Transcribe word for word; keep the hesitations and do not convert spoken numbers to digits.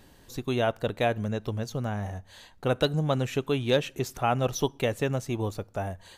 उसी को याद करके आज मैंने तुम्हें सुनाया है। कृतज्ञ मनुष्य को यश, स्थान और सुख कैसे नसीब हो सकता है?